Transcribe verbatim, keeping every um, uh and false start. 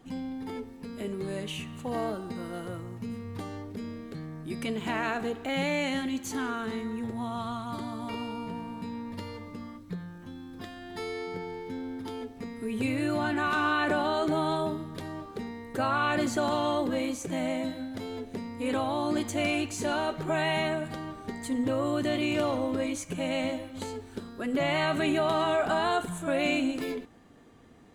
and wish for love. You can have it anytime you want. You are not alone. God is always there. It only takes a prayer to know that He always cares. Whenever you're afraid,